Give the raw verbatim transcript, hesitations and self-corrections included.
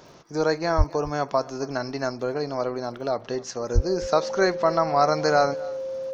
இது வரைக்கும் பொறுமையாக பார்த்ததுக்கு நன்றி நண்பர்கள். இன்னும் வரக்கூடிய நாட்களில் அப்டேட்ஸ் வருது. சப்ஸ்கிரைப் பண்ண மறந்துடாது.